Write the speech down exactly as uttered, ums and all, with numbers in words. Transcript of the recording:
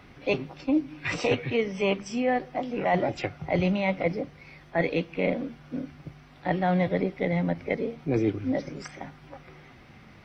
एक एक जेबजी और अली वाला, अच्छा। अली मियाँ का जो, और एक अल्लाह उन्हें गरीब की रहमत करे नजीर साहब।